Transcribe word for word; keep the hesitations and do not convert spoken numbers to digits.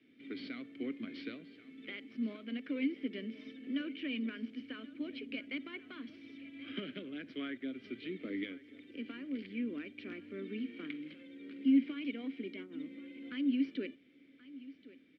For Southport myself? That's more than a coincidence. No train runs to Southport. You get there by bus. Well, that's why I got it so cheap, I guess. If I were you, I'd try for a refund. You'd find it awfully dull. I'm used to it. I'm used to it.